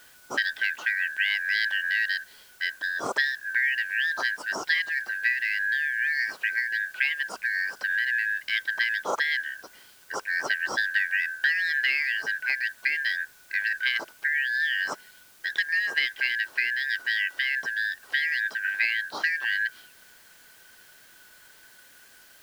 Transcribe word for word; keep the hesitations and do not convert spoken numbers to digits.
Sometimes Sherwood Brand Major noted that the state Board of Regents was scheduled to vote on new rules for holding private schools to minimum academic standards. The schools have received over a billion dollars in public funding over the past four years. They could lose that kind of funding if they are found to be failing to provide children